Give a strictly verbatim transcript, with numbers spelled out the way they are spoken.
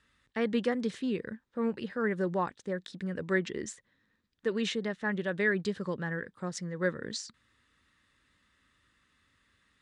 I had begun to fear, from what we heard of the watch they are keeping at the bridges, that we should have found it a very difficult matter crossing the rivers.